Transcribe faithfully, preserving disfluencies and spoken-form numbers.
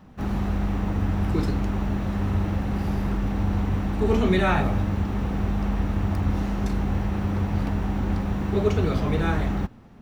กูจะกูก็ทนไม่ได้ว่ะว่ากูทนอยู่กับเขาไม่ได้